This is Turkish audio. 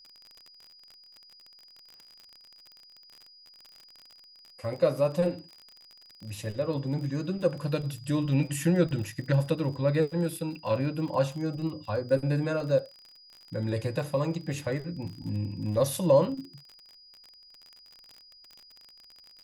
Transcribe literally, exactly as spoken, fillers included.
Kanka zaten bir şeyler olduğunu biliyordum da bu kadar ciddi olduğunu düşünmüyordum. Çünkü bir haftadır okula gelmiyorsun. Arıyordum, açmıyordun. Hayır, ben dedim herhalde memlekete falan gitmiş. Hayır, n- nasıl lan?